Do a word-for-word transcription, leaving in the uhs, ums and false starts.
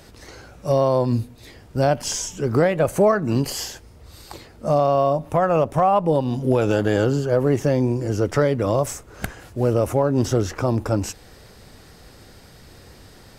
Um, that's a great affordance. Uh, part of the problem with it is everything is a trade-off. With affordances come constraints.